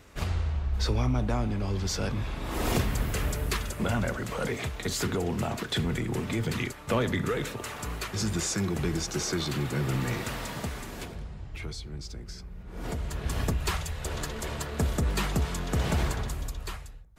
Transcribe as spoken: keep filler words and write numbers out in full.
So why am I down then all of a sudden? Not everybody. It's the golden opportunity we're giving you. Don't you be grateful? This is the single biggest decision you've ever made. Trust your instincts.